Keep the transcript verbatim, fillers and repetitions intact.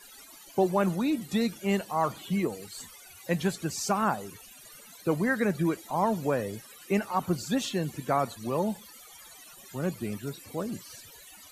But when we dig in our heels and just decide that we're going to do it our way in opposition to God's will, we're in a dangerous place.